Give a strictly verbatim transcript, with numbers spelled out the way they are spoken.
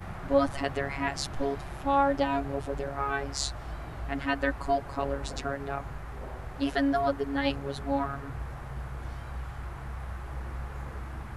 Both had their hats pulled far down over their eyes, and had their coat collars turned up, even though the night was warm.